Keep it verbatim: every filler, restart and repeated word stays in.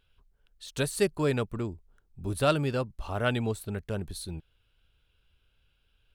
Stress ఎక్కువైనప్పుడు భుజాల మీద భారాన్ని మోస్తున్నట్టు అనిపిస్తుంది.